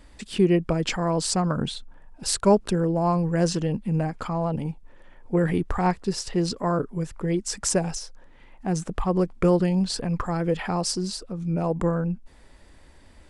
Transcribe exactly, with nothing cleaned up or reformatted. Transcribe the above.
executed by Charles Summers, a sculptor long resident in that colony, where he practiced his art with great success, as the public buildings and private houses of Melbourne